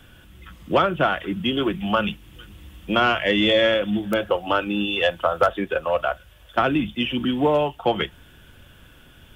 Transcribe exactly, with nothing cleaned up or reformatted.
Once are dealing with money, now a year movement of money and transactions and all that, at least it should be well covered.